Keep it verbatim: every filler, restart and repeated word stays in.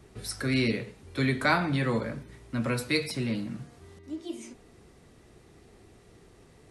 В сквере Туликам-героям на проспекте Ленина.